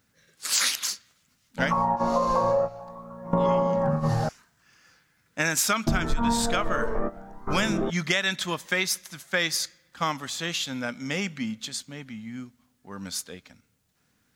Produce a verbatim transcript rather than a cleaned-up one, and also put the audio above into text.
Right? And then sometimes you discover when you get into a face-to-face conversation that maybe, just maybe, you were mistaken.